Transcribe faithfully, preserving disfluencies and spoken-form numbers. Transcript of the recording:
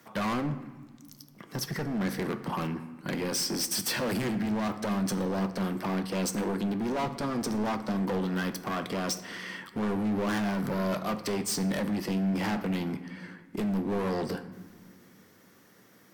On. That's becoming my favorite pun, I guess, is to tell you to be locked on to the Locked On Podcast Network and to be locked on to the Locked On Golden Knights podcast, where we will have uh, updates and everything happening in the world